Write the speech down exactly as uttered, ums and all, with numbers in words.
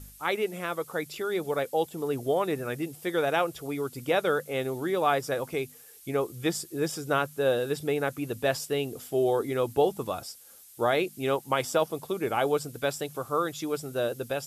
I didn't have a criteria of what I ultimately wanted, and I didn't figure that out until we were together and realized that, okay, you know, this this is not the this may not be the best thing for, you know, both of us, right? You know, myself included. I wasn't the best thing for her, and she wasn't the the best